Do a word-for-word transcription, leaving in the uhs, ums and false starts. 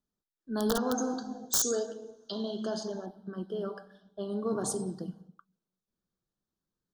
Nahiago dut zuek, ene ikasle maiteok, egingo bazenute.